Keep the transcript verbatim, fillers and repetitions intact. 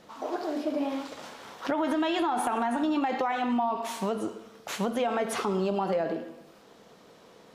我怎么晓得？二鬼子买衣裳，上半身给你买短羊毛裤子，裤子要买长羊毛才要得。